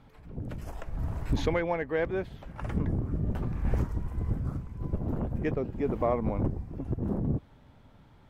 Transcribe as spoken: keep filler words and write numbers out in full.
Does somebody want to grab this? Get the get the bottom one.